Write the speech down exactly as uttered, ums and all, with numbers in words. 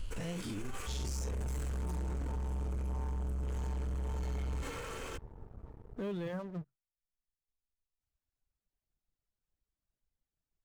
Thank you, she said. Eu lembro.